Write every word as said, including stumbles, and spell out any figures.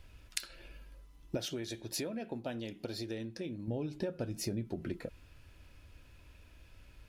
La sua esecuzione accompagna il presidente in molte apparizioni pubbliche.